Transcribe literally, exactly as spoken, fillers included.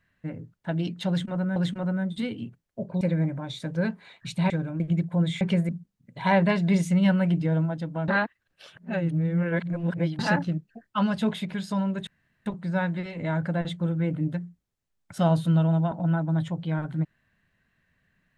E, tabii çalışmadan çalışmadan önce okul serüveni başladı. İşte her diyorum gidip konuş herkes her ders birisinin yanına gidiyorum acaba Ha, evet. mümkün bir Ha, şekilde. Ama çok şükür sonunda çok, çok güzel bir arkadaş grubu edindim. Sağ olsunlar ona, onlar bana çok yardım